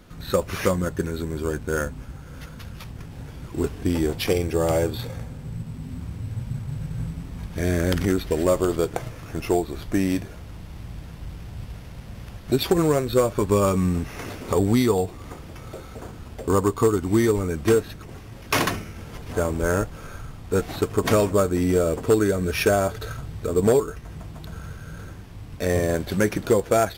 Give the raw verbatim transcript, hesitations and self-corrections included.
self-propel mechanism is right there with the uh, chain drives. And here's the lever that controls the speed. This one runs off of um, a wheel, a rubber-coated wheel and a disc down there that's uh, propelled by the uh, pulley on the shaft of the motor. And to make it go faster,